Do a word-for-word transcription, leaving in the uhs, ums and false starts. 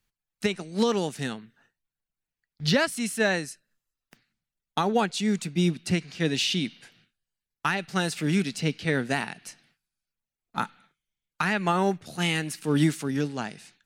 think little of him. Jesse says, I want you to be taking care of the sheep. I have plans for you to take care of that. I, I have my own plans for you, for your life.